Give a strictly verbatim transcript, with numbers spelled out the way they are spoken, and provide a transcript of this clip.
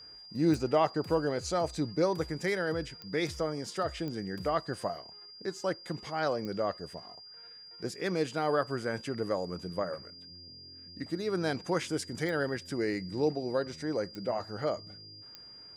Use the Docker program itself to build the container image based on the instructions in your Docker file. It's like compiling the Docker file. This image now represents your development environment. You can even then push this container image to a global registry like the Docker Hub.